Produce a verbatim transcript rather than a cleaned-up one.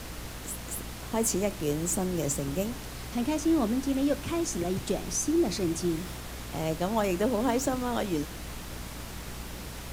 開始一卷新嘅聖經。很開心，我們今天又開始了一卷新的聖經。誒、呃，咁我亦都好開心啦！我原